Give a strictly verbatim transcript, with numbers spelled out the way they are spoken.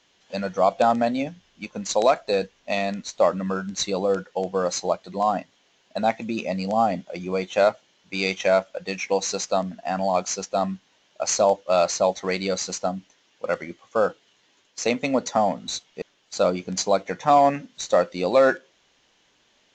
in a drop-down menu, you can select it and start an emergency alert over a selected line. And that could be any line, a U H F, V H F, a digital system, an analog system, a cell, uh, cell to radio system, whatever you prefer. Same thing with tones. So you can select your tone, start the alert,